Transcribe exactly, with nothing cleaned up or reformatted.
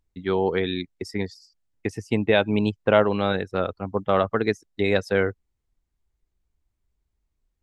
yo el que se, que se siente administrar una de esas transportadoras para que se llegue a ser